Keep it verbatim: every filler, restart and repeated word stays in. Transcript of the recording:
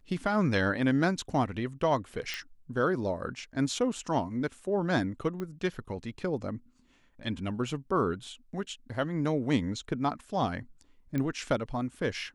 He found there an immense quantity of dogfish, very large, and so strong that four men could with difficulty kill them, and numbers of birds, which, having no wings, could not fly, and which fed upon fish.